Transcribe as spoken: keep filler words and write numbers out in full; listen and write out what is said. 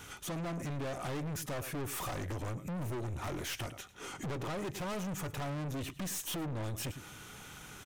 sondern in der eigens dafür freigeräumten Wohnhalle statt. Über drei Etagen verteilen sich bis zu neunzig